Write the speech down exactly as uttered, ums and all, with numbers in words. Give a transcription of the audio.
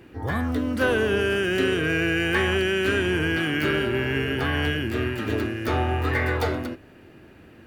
One day